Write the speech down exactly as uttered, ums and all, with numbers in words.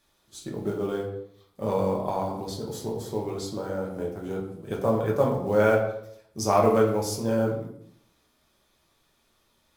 prostě objevili a vlastně oslovili jsme je my. Takže je tam, je tam oboje, zároveň vlastně